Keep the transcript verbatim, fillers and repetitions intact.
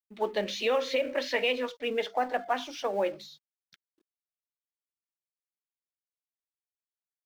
potenciós sempre segueix els primers quatre passos següents.